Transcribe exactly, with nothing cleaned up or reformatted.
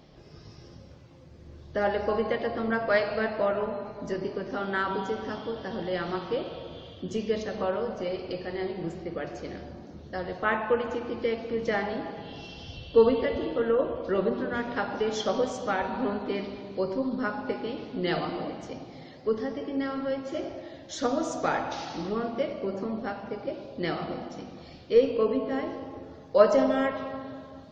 তাহলে কবিতাটা তোমরা কয়েকবার পড়ো, যদি কোথাও না বুঝে থাকো তাহলে আমাকে জিজ্ঞাসা করো যে এখানে আমি বুঝতে পারছি না। তাহলে পাঠ পরিচিতিটা একটু জানি। কবিতাটি হলো রবীন্দ্রনাথ ঠাকুরের সহজ পাঠ গ্রন্থের প্রথম ভাগ থেকে নেওয়া হয়েছে। কোথা থেকে নেওয়া হয়েছে? সহজ পাঠ গ্রন্থের প্রথম ভাগ থেকে নেওয়া হয়েছে। এই কবিতায় অজানার